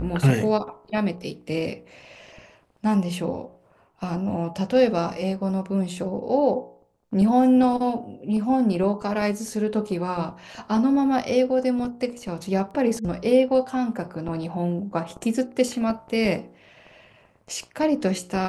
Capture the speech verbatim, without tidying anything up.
もうそはい。こは諦めていて、なんでしょう。あの、例えば英語の文章を日本の、日本にローカライズするときは、あのまま英語で持ってきちゃうと、やっぱりその英語感覚の日本語が引きずってしまって、しっかりとした